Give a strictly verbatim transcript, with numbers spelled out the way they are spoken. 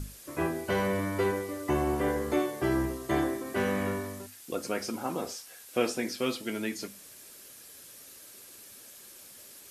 Let's make some hummus. First things first, we're going to need some